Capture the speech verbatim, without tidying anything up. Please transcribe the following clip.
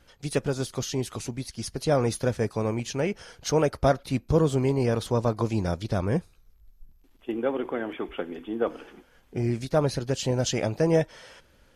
Wiceprezes Kostrzyńsko-Słubickiej Specjalnej Strefy Ekonomicznej, członek partii Porozumienie Jarosława Gowina. Witamy. Dzień dobry, kłaniam się uprzejmie. Dzień dobry. Witamy serdecznie na naszej antenie.